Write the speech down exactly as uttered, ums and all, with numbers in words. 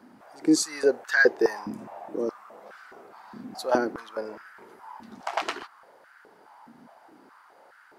You can see it's a tad thin. Well, that's what happens when